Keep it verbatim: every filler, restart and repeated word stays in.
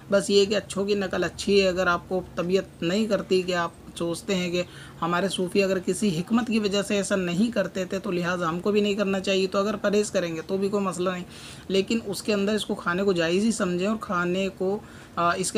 बस ये कि अच्छों की नकल अच्छी है। अगर आपको तबीयत नहीं करती कि आप सोचते हैं कि हमारे सूफ़ी अगर किसी हिकमत की वजह से ऐसा नहीं करते थे तो लिहाजा हमको भी नहीं करना चाहिए, तो अगर परहेज़ करेंगे तो भी कोई मसला नहीं, लेकिन उसके अंदर इसको खाने को जायज़ ही समझें और खाने को आ, इसके